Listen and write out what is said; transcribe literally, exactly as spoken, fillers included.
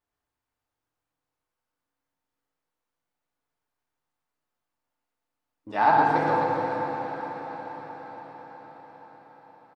Ya, perfecto.